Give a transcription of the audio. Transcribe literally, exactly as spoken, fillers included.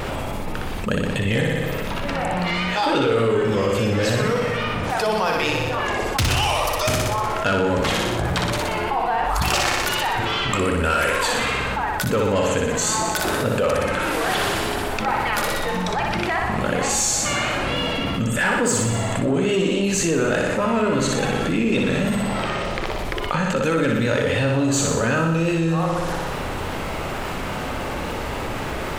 Wait, in here? Hello, Martin man. Don't mind me. I won't. Good night. The muffins are done. Nice. That was way easier than I thought it was gonna be, man. I thought they were gonna be like heavily surrounded.